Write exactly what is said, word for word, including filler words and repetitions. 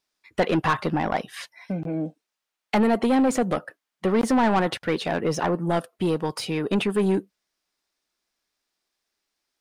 that impacted my life. Mm-hmm. And then at the end, I said, look, the reason why I wanted to reach out is I would love to be able to interview you,